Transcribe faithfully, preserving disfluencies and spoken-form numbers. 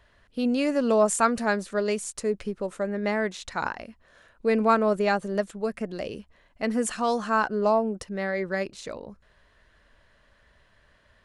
He knew the law sometimes released two people from the marriage tie, when one or the other lived wickedly, and his whole heart longed to marry Rachel.